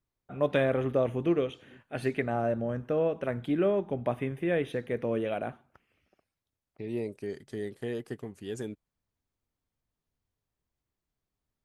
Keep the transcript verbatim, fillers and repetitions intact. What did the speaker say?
no tener resultados futuros. Así que nada, de momento tranquilo, con paciencia y sé que todo llegará. Qué bien, que, que bien que, que confíes en